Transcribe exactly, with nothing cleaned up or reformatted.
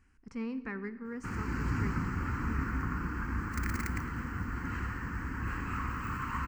attained by rigorous self-restraint.